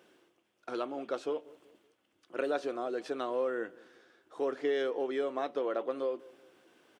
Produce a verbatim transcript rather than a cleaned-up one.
Hablamos de un caso relacionado al ex senador Jorge Oviedo Mato, ¿verdad? Cuando